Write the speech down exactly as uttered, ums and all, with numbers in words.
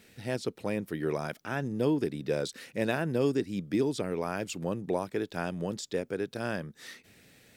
has a plan for your life. I know that he does. And I know that he builds our lives one block at a time, one step at a time.